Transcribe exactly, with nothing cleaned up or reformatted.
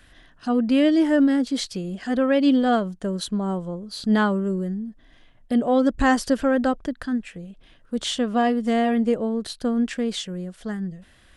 How dearly Her Majesty had already loved those marvels, now ruined, and all the past of her adopted country, which survived there in the old stone tracery of Flanders.